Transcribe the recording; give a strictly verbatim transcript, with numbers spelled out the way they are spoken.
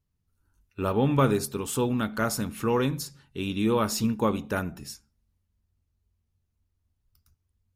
La bomba destrozó una casa en Florence e hirió a cinco habitantes.